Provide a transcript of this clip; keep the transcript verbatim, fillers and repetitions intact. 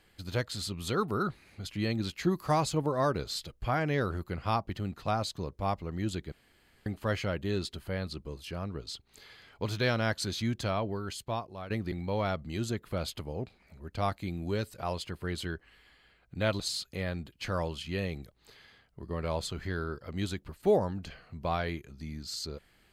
To the Texas Observer, Mister Yang is a true crossover artist, a pioneer who can hop between classical and popular music and bring fresh ideas to fans of both genres. Well, today on Access Utah, we're spotlighting the Moab Music Festival. We're talking with Alistair Fraser, Natalie, and Charles Yang. We're going to also hear a music performed by these uh,